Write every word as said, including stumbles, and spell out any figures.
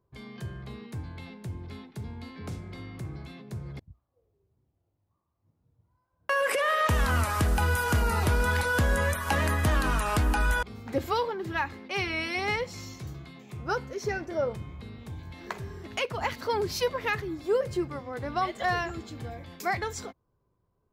De volgende vraag is... Wat is jouw droom? Ik wil echt gewoon super graag een YouTuber worden. Want, uh, YouTuber. Maar dat is gewoon...